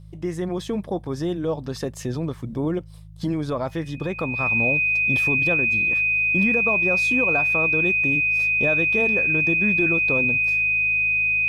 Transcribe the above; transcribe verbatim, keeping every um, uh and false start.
des émotions proposées lors de cette saison de football qui nous aura fait vibrer comme rarement, il faut bien le dire. Il y eut d'abord bien sûr la fin de l'été, et avec elle le début de l'automne.